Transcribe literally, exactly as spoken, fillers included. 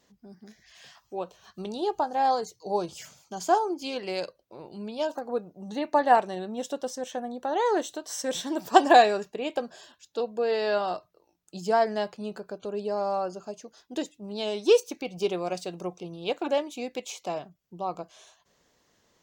Угу. Вот. Мне понравилось... Ой, на самом деле, у меня как бы две полярные. Мне что-то совершенно не понравилось, что-то совершенно понравилось. При этом, чтобы идеальная книга, которую я захочу... Ну, то есть, у меня есть теперь «Дерево растет в Бруклине», я когда-нибудь ее перечитаю. Благо.